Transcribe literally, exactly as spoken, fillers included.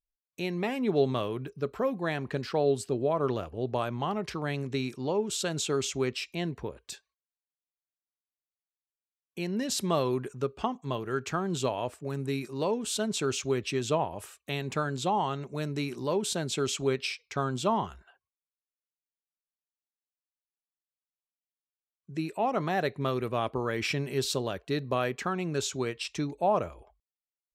In manual mode, the program controls the water level by monitoring the low sensor switch input. In this mode, the pump motor turns off when the low sensor switch is off and turns on when the low sensor switch turns on. The automatic mode of operation is selected by turning the switch to auto.